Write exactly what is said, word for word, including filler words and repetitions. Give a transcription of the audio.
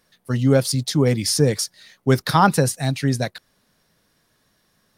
for U F C two eighty-six with contest entries that